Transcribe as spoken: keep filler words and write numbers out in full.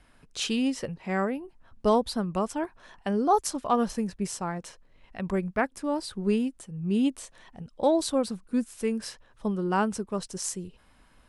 cheese and herring, bulbs and butter, and lots of other things besides, and bring back to us wheat and meat and all sorts of good things from the lands across the sea.